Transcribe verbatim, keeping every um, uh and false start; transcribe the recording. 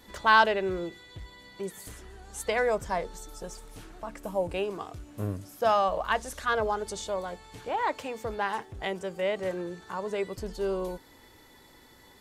clouded in these stereotypes just fucks the whole game up. Mm. So I just kind of wanted to show like, yeah, I came from that end of it, and I was able to do